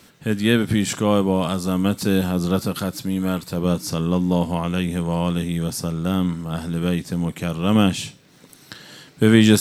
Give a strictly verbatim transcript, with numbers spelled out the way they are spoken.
هدیه به پیشگاه با عظمت حضرت ختمی مرتبت صلی الله علیه و آله و سلم، اهل بیت مکرمش، به ویژه